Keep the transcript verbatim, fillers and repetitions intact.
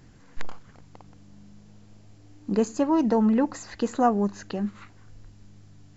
гостевой дом люкс в кисловодске